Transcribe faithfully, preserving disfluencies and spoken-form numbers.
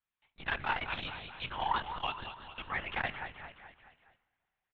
you know, maybe, you know, on, on the, the renegade.